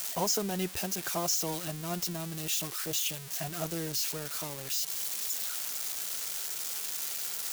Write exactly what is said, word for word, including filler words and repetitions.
Also, many Pentecostal and non-denominational Christian and others wear collars.